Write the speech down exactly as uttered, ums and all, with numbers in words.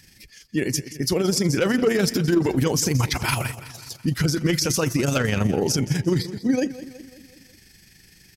You know, it's, it's one of those things that everybody has to do, but we don't say much about it because it makes us like the other animals. And we, we like,